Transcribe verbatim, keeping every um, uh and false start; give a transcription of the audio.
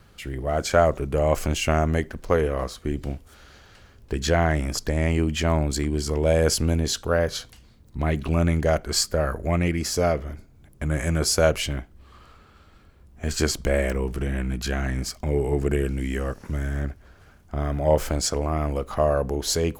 Watch out. The Dolphins trying to make the playoffs, people. The Giants, Daniel Jones, he was the last minute scratch. Mike Glennon got the start, one eighty-seven and an interception. It's just bad over there in the Giants, oh, over there in New York, man. Um, offensive line look horrible. Saquon